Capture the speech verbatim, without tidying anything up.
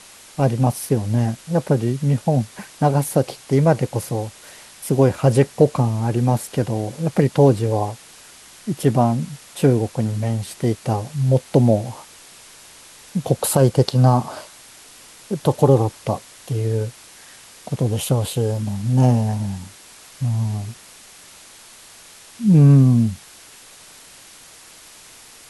ありますよね。やっぱり日本、長崎って今でこそすごい端っこ感ありますけど、やっぱり当時は一番中国に面していた最も国際的なところだったっていうことでしょうしね。うん。うん。